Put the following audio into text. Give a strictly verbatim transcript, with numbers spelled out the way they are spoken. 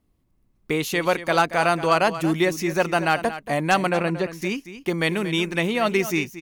ਪੇਸ਼ੇਵਰ ਕਲਾਕਾਰਾਂ ਦੁਆਰਾ ਜੂਲੀਅਸ ਸੀਜ਼ਰ ਦਾ ਨਾਟਕ ਇੰਨਾ ਮਨੋਰੰਜਕ ਸੀ ਕਿ ਮੈਨੂੰ ਨੀਂਦ ਨਹੀਂ ਆਉਂਦੀ ਸੀ।